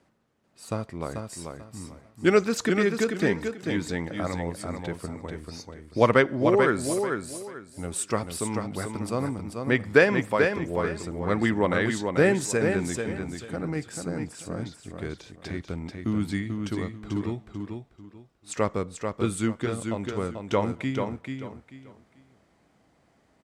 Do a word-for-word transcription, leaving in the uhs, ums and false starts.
Satellites. Satellites. Mm. You know, this could you be know, a good thing, good thing, using, using animals, animals in different ways. Different ways. What about wars? What about wars? You know, strap you know, some strap weapons some on them and make them make fight them the wars. And when we run out, we run then out, send then in the kids. It kind of makes sense, right? You could tape an Uzi to a poodle, poodle, strap a bazooka onto a donkey.